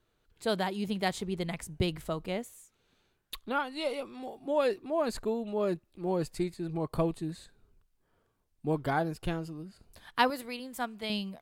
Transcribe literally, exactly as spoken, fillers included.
So that you think that should be the next big focus? No, yeah, yeah more, more, more in school, more, more as teachers, more coaches, more guidance counselors. I was reading something